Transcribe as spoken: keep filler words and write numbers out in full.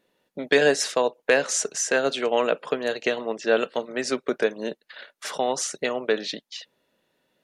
Beresford-Perse sert durant la Première Guerre mondiale en Mésopotamie, France et en Belgique.